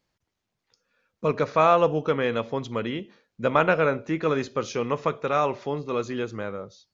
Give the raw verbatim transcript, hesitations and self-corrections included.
Pel que fa a l'abocament a fons marí, demana garantir que la dispersió no afectarà el fons de les illes Medes.